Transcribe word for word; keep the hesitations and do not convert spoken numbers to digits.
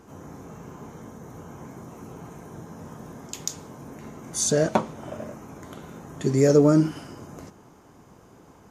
Set. Do the other one.